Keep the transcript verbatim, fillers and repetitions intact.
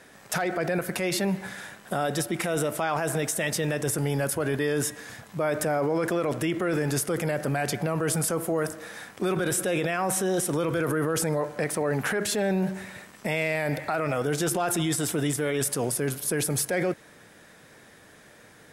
type identification. Uh, just because a file has an extension, that doesn't mean that's what it is. But uh, we'll look a little deeper than just looking at the magic numbers and so forth. A little bit of steg analysis, a little bit of reversing X O R encryption, and I don't know, there's just lots of uses for these various tools. There's, there's some stego